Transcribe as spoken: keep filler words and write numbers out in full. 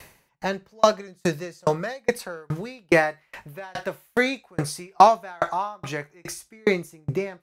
and plug it into this omega term, we get that the frequency of our object experiencing damping